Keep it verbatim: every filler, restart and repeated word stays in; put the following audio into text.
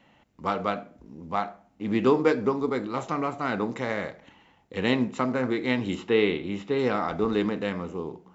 but but but if you don't back don't go back last time last time I don't care and then sometimes weekend he stay he stay ah I don't limit them also